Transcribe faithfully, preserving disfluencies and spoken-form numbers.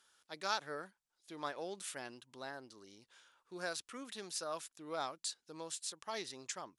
I got her through my old friend Blandly, who has proved himself throughout the most surprising trump.